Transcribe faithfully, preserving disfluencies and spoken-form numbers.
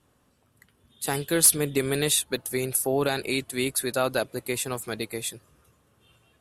Chancres may diminish between four and eight weeks without the application of medication.